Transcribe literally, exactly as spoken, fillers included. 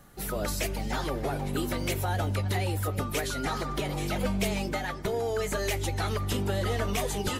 For a second, I'ma work, even if I don't get paid for progression. I'ma get it. Everything that I do is electric. I'ma keep it in motion.